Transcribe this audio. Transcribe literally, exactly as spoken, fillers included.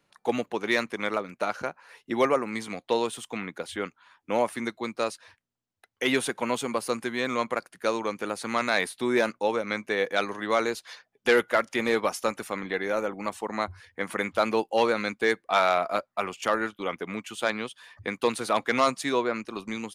cómo podrían tener la ventaja, y vuelvo a lo mismo, todo eso es comunicación, ¿no? A fin de cuentas, ellos se conocen bastante bien, lo han practicado durante la semana, estudian obviamente a los rivales. Derek Carr tiene bastante familiaridad de alguna forma enfrentando obviamente a, a, a los Chargers durante muchos años, entonces aunque no han sido obviamente los mismos